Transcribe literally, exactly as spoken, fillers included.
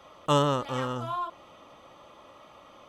เออเออ